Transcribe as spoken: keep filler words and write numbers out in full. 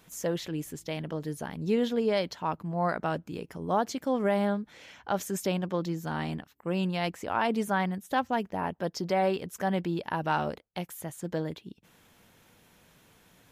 socially sustainable design. Usually I talk more about the ecological realm of sustainable design, of green U X, U I design and stuff like that. But today it's going to be about accessibility.